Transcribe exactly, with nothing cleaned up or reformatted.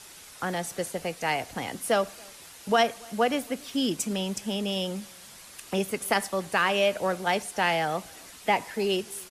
on a specific diet plan. So what what is the key to maintaining a successful diet or lifestyle that creates